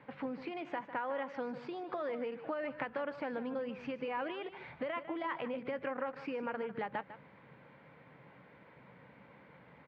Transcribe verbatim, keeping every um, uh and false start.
Las funciones hasta ahora son cinco, desde el jueves catorce al domingo diecisiete de abril, Drácula en el Teatro Roxy de Mar del Plata.